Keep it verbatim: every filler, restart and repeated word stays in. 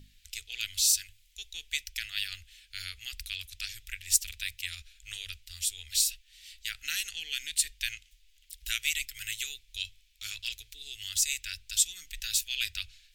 olemassa sen koko pitkän ajan ö, matkalla, kun tämä hybridistrategiaa noudatetaan Suomessa. Ja näin ollen nyt sitten tämä viidenkymmenen joukko ö, alkoi puhumaan siitä, että Suomen pitäisi valita